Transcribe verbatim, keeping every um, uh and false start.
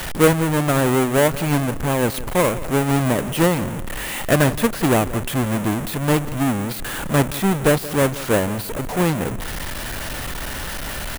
Roman and I were walking in the Palace Park when we met Jane, and I took the opportunity to make these, my two best-loved friends, acquainted.